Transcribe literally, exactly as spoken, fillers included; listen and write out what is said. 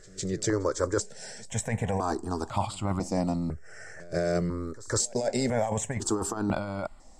you too much. I'm just just thinking of like, you know, the cost of everything, and because um, like even I was speaking to a friend uh,